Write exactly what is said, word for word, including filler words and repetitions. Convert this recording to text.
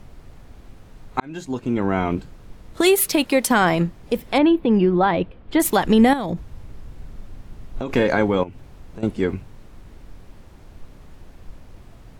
I'm just looking around. Please take your time. If anything you like, just let me know. Okay, I will. Thank you.